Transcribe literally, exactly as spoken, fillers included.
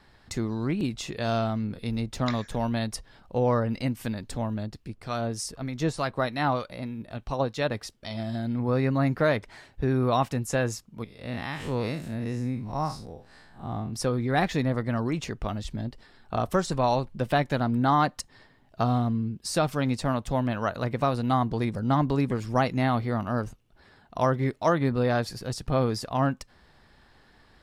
to reach um, an eternal torment or an infinite torment, because, I mean, just like right now in apologetics, and William Lane Craig, who often says, um, so you're actually never going to reach your punishment. Uh, first of all, the fact that I'm not um, suffering eternal torment, right? Like if I was a non-believer, non-believers right now here on earth, argu arguably, I, I suppose, aren't